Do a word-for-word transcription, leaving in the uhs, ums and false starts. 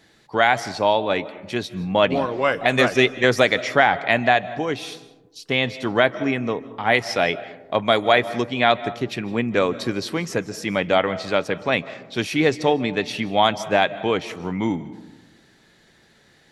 grass is all like just muddy, away. and there's right. a, there's like a track, and that bush stands directly in the eyesight of my wife looking out the kitchen window to the swing set to see my daughter when she's outside playing. So she has told me that she wants that bush removed.